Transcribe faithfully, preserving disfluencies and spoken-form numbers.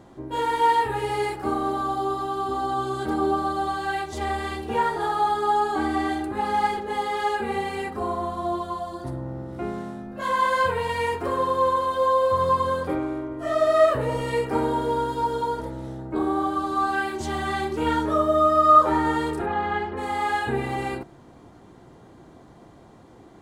Marigold, orange and yellow and red marigold. Marigold, marigold, orange and yellow and red marigold.